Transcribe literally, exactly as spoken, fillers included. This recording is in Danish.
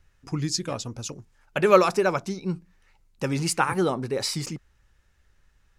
politiker som person. Og det var jo også det, der var din, da vi lige snakkede om det der sidst.